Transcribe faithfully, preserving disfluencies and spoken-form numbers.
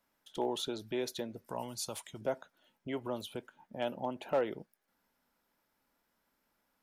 Stores is based in the province of Quebec, New Brunswick and Ontario.